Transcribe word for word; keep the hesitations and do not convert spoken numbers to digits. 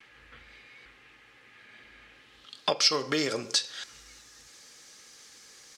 Absorberend.